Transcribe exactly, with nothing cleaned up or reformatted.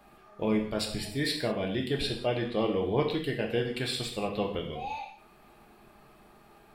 Ο υπασπιστής καβαλίκεψε πάλι το άλογο του και κατέβηκε στο στρατόπεδο.